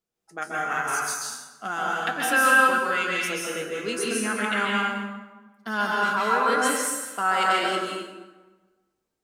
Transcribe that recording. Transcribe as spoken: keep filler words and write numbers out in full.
about my last uh, episode. Working is like the big release coming out right now. Um, Powerless by